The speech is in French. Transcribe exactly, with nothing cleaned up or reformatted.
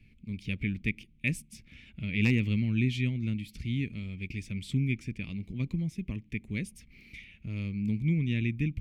donc qui est appelé le Tech Est. Euh, et là, il y a vraiment les géants de l'industrie euh, avec les Samsung, et cetera. Donc, on va commencer par le Tech West. Euh, donc, nous, on y allait dès le